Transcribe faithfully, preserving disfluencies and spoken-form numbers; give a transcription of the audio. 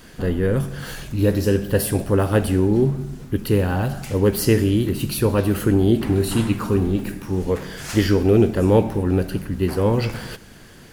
D'ailleurs, il y a des adaptations pour la radio, le théâtre, la web-série, les fictions radiophoniques, mais aussi des chroniques pour les journaux, notamment pour le Matricule des Anges.